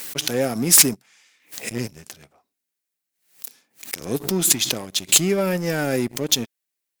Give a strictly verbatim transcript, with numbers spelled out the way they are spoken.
što ja mislim, e, ne treba. Kad otpustiš ta očekivanja i počneš